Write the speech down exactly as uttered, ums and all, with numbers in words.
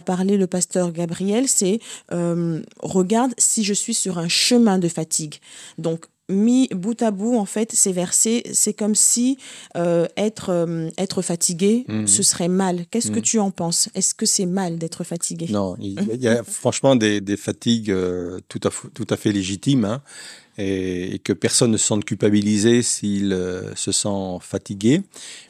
parlé le pasteur Gabriel, c'est euh, regarde si je suis sur un chemin de fatigue. Donc, mis bout à bout, en fait, ces versets, c'est comme si euh, être, euh, être fatigué, mmh. ce serait mal. Qu'est-ce mmh. que tu en penses? Est-ce que c'est mal d'être fatigué? Non, il y a franchement des, des fatigues euh, tout, à, tout à fait légitimes, hein, et, et que personne ne se sente culpabilisé s'il euh, se sent fatigué.